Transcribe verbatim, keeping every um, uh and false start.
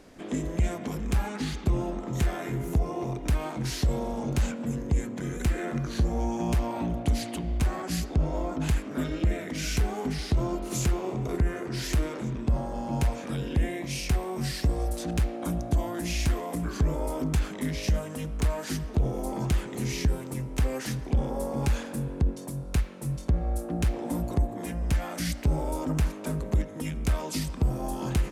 И небо наш дом, я его нашел. Мы не бережем то, что прошло. Налей еще шот, все решено. Налей еще шот, а то еще жжет. Еще не прошло, еще не прошло. Вокруг меня шторм, так быть не должно.